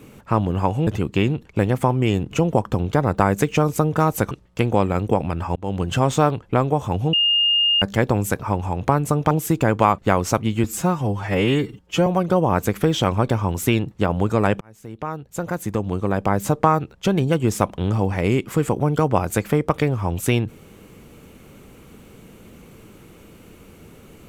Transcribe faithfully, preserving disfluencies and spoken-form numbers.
廈門航空嘅條件。另一方面，中國同加拿大即將增加直航，經過兩國民航部門磋商，兩國航空啟動直航航班增班司計劃，由十二月七號起，將溫哥華直飛上海嘅航線由每個禮拜四班增加至到每個禮拜七班。今年一月十五號起，恢復溫哥華直飛北京航線。